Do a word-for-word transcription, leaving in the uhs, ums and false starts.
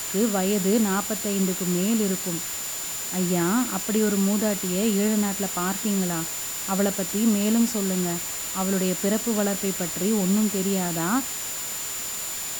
வயது நாற்பத்தைந்துக்கு மேல் இருக்கும். ஐயா, அப்படி ஒரு மூதாட்டியை ஈழ நாட்டில் பார்த்தீங்களா? அவளை பற்றி மேலும் சொல்லுங்க. அவளுடைய பிறப்பு வளர்ப்பை பற்றி ஒன்றும் தெரியாதா?